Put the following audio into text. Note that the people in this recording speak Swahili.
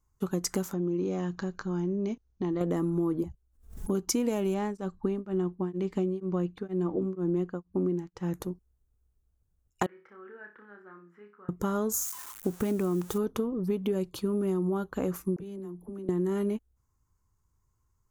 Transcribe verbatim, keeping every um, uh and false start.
katika familia ya kaka wanne na dada mmoja. Otile alianza kuimba na kuandika nyimbo akiwa na umri wa miaka kumi na tatu. Aliteuliwa tuzo za muziki wa Pulse, Upendo wa Mtoto, video ya kiume ya mwaka elfu mbili na kumi na nane